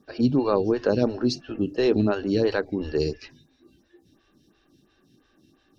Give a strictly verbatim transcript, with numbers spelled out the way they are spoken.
Hiru gauetara murriztu dute emanaldia erakundeek.